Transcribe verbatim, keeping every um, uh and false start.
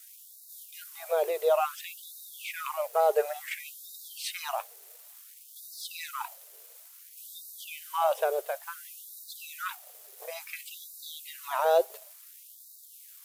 استمع لدراسة الشهر القادم إن شاء الله سيرة سيرة سيرة سنتكلم سيرة في كتاب المعاد